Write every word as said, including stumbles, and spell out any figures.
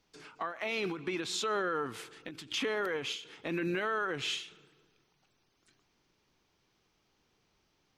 Our aim would be to serve and to cherish and to nourish